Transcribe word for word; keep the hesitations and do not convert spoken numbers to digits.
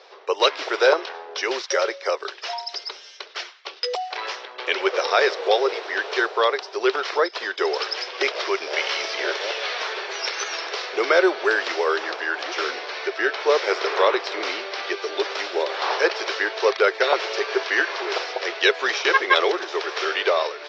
But lucky for them, Joe's got it covered. And with the highest quality beard care products delivered right to your door, it couldn't be easier. No matter where you are in your bearded journey, the Beard Club has the products you need to get the look you want. Head to the beard club dot com to take the beard quiz and get free shipping on orders over thirty dollars.